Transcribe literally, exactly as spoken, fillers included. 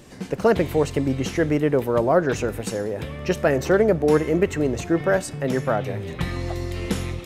The clamping force can be distributed over a larger surface area just by inserting a board in between the screw press and your project.